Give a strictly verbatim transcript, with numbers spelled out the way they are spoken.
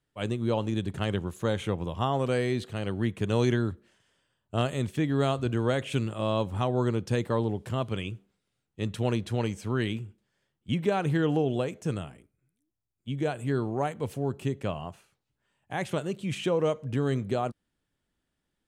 I think we all needed to kind of refresh over the holidays, kind of reconnoiter, uh, and figure out the direction of how we're going to take our little company in twenty twenty-three. You got here a little late tonight. You got here right before kickoff. Actually, I think you showed up during God.